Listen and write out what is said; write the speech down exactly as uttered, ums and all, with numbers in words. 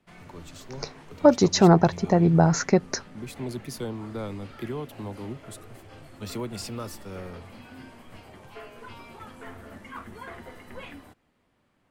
Oggi c'è una partita di basket. Обычно мы записываем, да, наперед, много выпусков. Но сегодня семнадцатое